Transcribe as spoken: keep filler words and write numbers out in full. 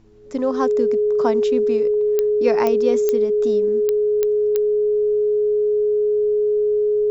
to know how to contribute your ideas to the team.